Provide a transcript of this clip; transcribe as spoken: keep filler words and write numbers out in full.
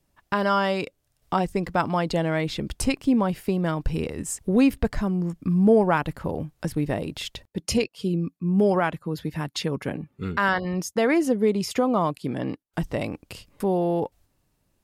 And I I think about my generation, particularly my female peers. We've become more radical as we've aged, particularly more radical as we've had children. Mm. And there is a really strong argument, I think, for